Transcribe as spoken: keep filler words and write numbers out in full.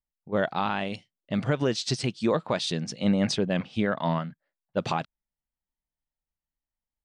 where I am privileged to take your questions and answer them here on the podcast.